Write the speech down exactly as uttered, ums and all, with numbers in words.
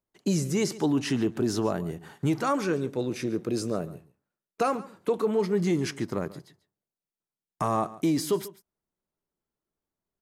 И здесь получили призвание. Не там же они получили признание. Там только можно денежки тратить. А и, собственно,